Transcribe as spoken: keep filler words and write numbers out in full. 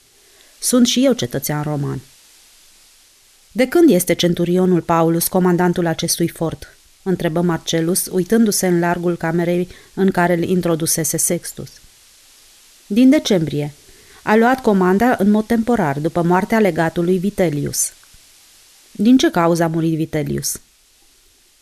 Sunt și eu cetățean roman. De când este centurionul Paulus comandantul acestui fort? Întrebă Marcellus, uitându-se în largul camerei în care îl introdusese Sextus. Din decembrie. A luat comanda în mod temporar, după moartea legatului Vitellius. Din ce cauză a murit Vitellius?